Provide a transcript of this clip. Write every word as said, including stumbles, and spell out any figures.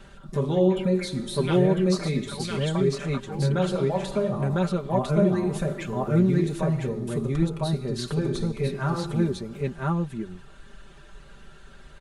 The Lord makes use of various agents, various agents, no matter what they are, no matter what they are, effectual, are only effectual when used by Him for the purpose of disclosing in our view.